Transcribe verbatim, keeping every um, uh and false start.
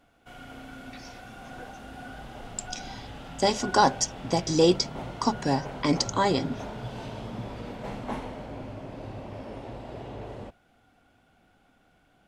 They forgot that lead, copper and iron